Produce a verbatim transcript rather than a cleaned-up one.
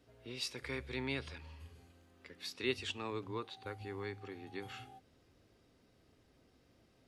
Есть такая примета. Как встретишь Новый год, так его и проведешь.